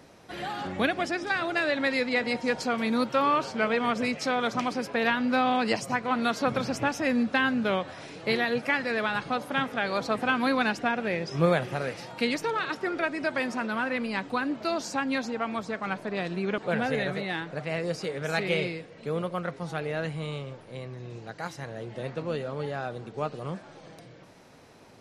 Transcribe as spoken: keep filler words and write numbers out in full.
Bueno, pues es la una del mediodía, dieciocho minutos, lo habíamos dicho, lo estamos esperando, ya está con nosotros, está sentando el alcalde de Badajoz, Fran Fragoso. Fran, muy buenas tardes. Muy buenas tardes. Que yo estaba hace un ratito pensando, madre mía, ¿cuántos años llevamos ya con la Feria del Libro? Bueno, madre sí, gracias, mía. Gracias a Dios, sí, es verdad sí. que, que uno con responsabilidades en, en la casa, en el ayuntamiento, pues llevamos ya veinticuatro, ¿no?